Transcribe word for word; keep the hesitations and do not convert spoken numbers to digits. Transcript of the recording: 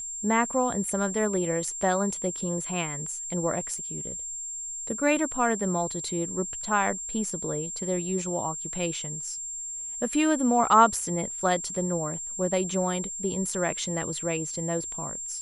Mackerel and some of their leaders fell into the king's hands and were executed. The greater part of the multitude retired peaceably to their usual occupations. A few of the more obstinate fled to the north, where they joined the insurrection that was raised in those parts.